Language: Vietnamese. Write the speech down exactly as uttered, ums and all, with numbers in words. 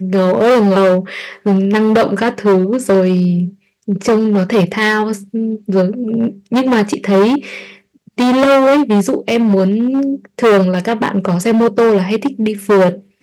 Ngầu ơi là ngầu, ừm, năng động các thứ rồi trông nó thể thao s ưm, rồi nhưng mà chị thấy đi lâu ấy, ví dụ em muốn thường là các bạn có xe mô tô là hay thích đi phượt.